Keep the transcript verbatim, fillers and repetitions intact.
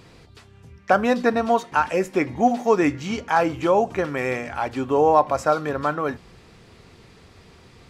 También tenemos a este Gunjo de G I Joe que me ayudó a pasar mi hermano el